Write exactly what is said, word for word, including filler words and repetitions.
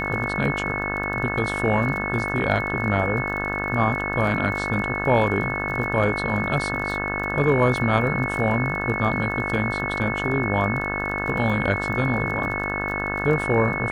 of its nature, because form is the act of matter, not by an accidental quality, but by its own essence. Otherwise matter and form would not make a thing substantially one, but only accidentally one. Therefore,